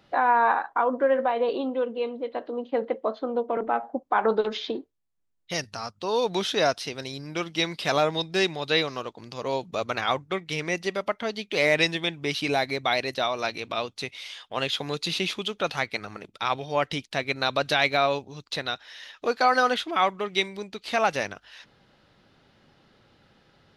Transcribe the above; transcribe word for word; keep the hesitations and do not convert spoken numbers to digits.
আহ আউটডোরের বাইরে indoor game যেটা তুমি খেলতে পছন্দ করো বা খুব পারদর্শী? হ্যাঁ, তা তো অবশ্যই আছে। মানে ইনডোর গেম খেলার মধ্যেই মজাই অন্যরকম। ধরো বা- মানে আউটডোর গেমের যে ব্যাপারটা হয় যে একটু অ্যারেঞ্জমেন্ট বেশি লাগে, বাইরে যাওয়া লাগে, বা হচ্ছে অনেক সময় হচ্ছে সেই সুযোগটা থাকে না, মানে আবহাওয়া ঠিক থাকে না বা জায়গাও হচ্ছে না। ওই কারণে অনেক সময় আউটডোর গেম কিন্তু খেলা যায় না।